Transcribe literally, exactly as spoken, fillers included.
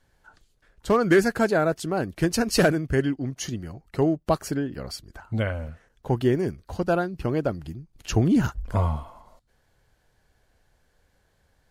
저는 내색하지 않았지만 괜찮지 않은 배를 움츠리며 겨우 박스를 열었습니다. 네. 거기에는 커다란 병에 담긴 종이학. 아.